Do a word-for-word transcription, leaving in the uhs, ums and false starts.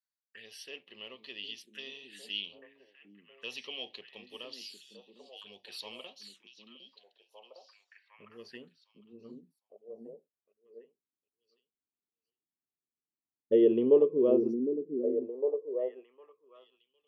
Es el primero que dijiste, sí. Es así como que con puras, como que sombras, algo así, ¿no? Ey, el limbo lo jugás.